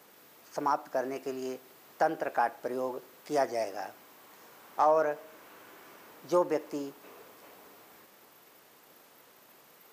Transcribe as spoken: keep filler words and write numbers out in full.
समाप्त करने के लिए तंत्र का प्रयोग किया जाएगा। और जो व्यक्ति